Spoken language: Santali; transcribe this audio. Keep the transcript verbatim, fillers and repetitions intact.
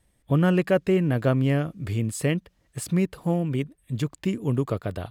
ᱚᱱᱟ ᱞᱮᱠᱟᱛᱮ ᱱᱟᱜᱟᱢᱤᱭᱟᱹ ᱵᱷᱤᱱᱥᱮᱱᱴ ᱥᱢᱤᱛᱷ ᱦᱚᱸ ᱢᱤᱫ ᱡᱩᱠᱛᱤᱭ ᱩᱰᱩᱠ ᱟᱠᱟᱫᱟ ᱾